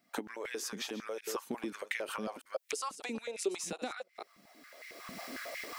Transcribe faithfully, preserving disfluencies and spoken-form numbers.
קבלו עסק שהם לא יצטרכו להתווכח עליו. בסוף פינגווין זו מסעדה.